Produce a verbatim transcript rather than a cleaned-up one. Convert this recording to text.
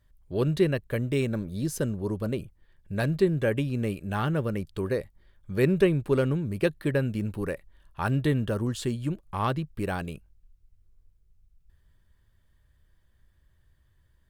ஒன்றெனக் கண்டேனெம் ஈசன் ஒருவனை நன்றென் றடியிணை நானவனைத் தொழ வென்றைம்புலனும் மிகக்கிடந் இன்புற அன்றென் றருள்செய்யும் ஆதிப் பிரானே.